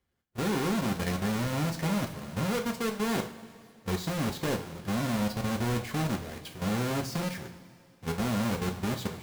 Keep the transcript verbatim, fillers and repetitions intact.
They were everything where the money's coming from. And what if they're right? They soon discovered that the Indians had enjoyed treaty rights for nearly a century. But then, with resources